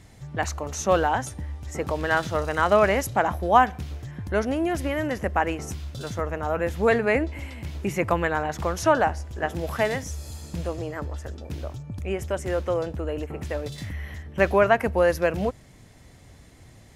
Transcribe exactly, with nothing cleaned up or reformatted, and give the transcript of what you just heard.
Las consolas se comen a los ordenadores para jugar. Los niños vienen desde París, los ordenadores vuelven y se comen a las consolas. Las mujeres dominamos el mundo. Y esto ha sido todo en tu Daily Fix de hoy. Recuerda que puedes ver mucho